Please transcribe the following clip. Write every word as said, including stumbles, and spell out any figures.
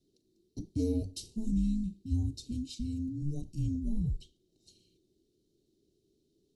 about turning your attention more inward